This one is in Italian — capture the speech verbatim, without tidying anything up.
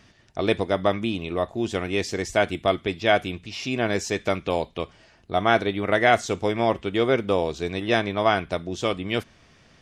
All'epoca bambini lo accusano di essere stati palpeggiati in piscina nel settantotto. La madre di un ragazzo poi morto di overdose. Negli anni novanta abusò di mio figlio.